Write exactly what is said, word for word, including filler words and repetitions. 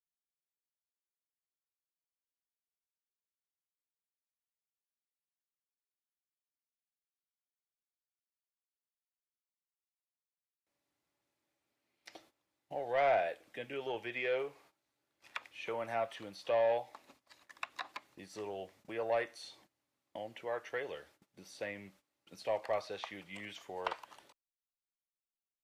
Alright, going to do a little video showing how to install these little wheel lights onto our trailer. The same install process you would use for